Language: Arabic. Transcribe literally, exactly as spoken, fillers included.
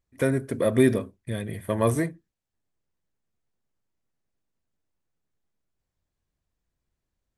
التانية بتبقى بيضة، يعني فاهم قصدي؟